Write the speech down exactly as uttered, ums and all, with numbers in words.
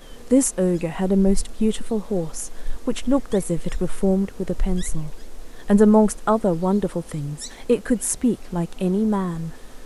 This ogre had a most beautiful horse, which looked as if it were formed with a pencil, and amongst other wonderful things, it could speak like any man.